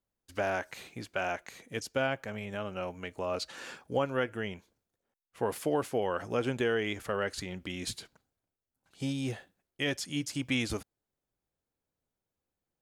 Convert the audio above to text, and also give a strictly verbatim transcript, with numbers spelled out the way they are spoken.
He's back. He's back. It's back. I mean, I don't know. Make laws. One red green for a four four legendary Phyrexian Beast. He it's E T Bs with